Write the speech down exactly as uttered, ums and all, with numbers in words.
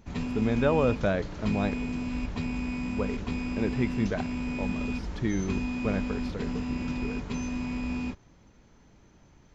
The Mandela effect, I'm like, wait, and it takes me back almost to when I first started looking into it.